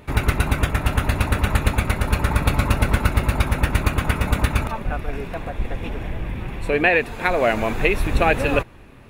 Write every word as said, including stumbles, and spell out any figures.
So we made it to Palawan in one piece. We tried to look